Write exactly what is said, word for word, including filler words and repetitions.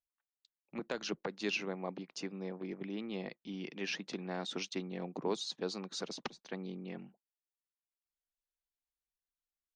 Мы также поддерживаем объективное выявление и решительное осуждение угроз, связанных с распространением.